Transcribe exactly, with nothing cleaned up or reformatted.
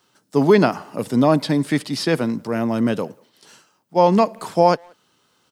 the winner of the nineteen fifty-seven Brownlow Medal. While not quite